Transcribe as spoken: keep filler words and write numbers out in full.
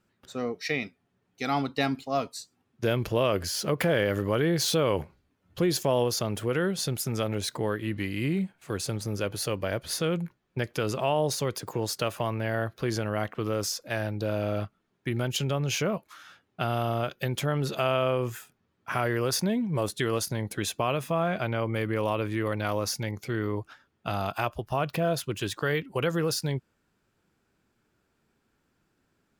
So, Shane, get on with dem plugs. Dem plugs. Okay, everybody. So, please follow us on Twitter, Simpsons underscore E B E, for Simpsons episode by episode. Nick does all sorts of cool stuff on there. Please interact with us and uh, be mentioned on the show. Uh, in terms of how you're listening, most of you are listening through Spotify. I know maybe a lot of you are now listening through uh, Apple Podcasts, which is great. Whatever you're listening